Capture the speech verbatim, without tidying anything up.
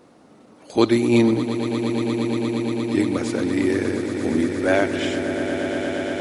خود این یک مسئله امیدبخش